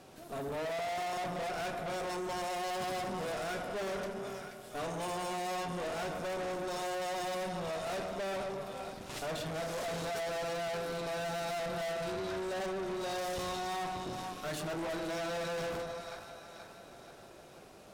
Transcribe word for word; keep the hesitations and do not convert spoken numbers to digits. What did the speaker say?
الله أكبر الله أكبر الله أكبر الله أكبر أشهد أن لا إله إلا الله أشهد أن لا